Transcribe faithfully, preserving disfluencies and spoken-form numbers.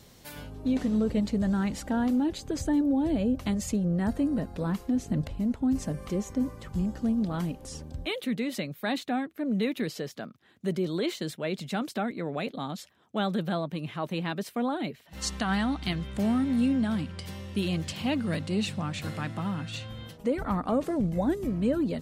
You can look into the night sky much the same way and see nothing but blackness and pinpoints of distant twinkling lights. Introducing Fresh Start from Nutrisystem, the delicious way to jumpstart your weight loss while developing healthy habits for life. Style and form unite. The Integra dishwasher by Bosch. There are over one million